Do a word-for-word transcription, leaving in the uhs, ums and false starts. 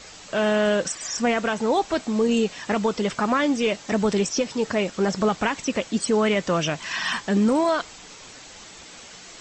э, своеобразный опыт. Мы работали в команде, работали с техникой, у нас была практика и теория тоже. Но